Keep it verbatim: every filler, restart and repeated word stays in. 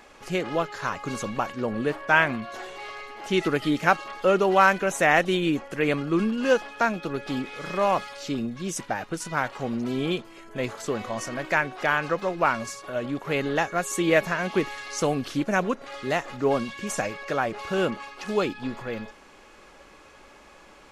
ประเทศว่าขาดคุณสมบัติลงเลือกตั้งที่ตุรกีครับเออร์โดวานกระแสดีเตรียมลุ้นเลือกตั้งตุรกีรอบชิงยี่สิบแปดพฤษภาคมนี้ในส่วนของสถานการณ์การรบระหว่างยูเครนและรัสเซียทางอังกฤษส่งขีปนาวุธและโดรนพิสัยไกลเพิ่มช่วยยูเครน